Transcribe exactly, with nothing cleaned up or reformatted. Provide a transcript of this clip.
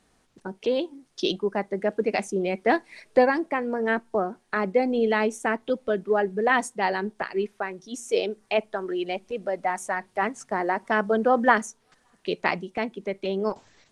Okey, cikgu kata apa dia kat sini kata, terangkan mengapa ada nilai satu per dua belas dalam takrifan jisim atom relatif berdasarkan skala karbon dua belas. Okey, tadi kan kita tengok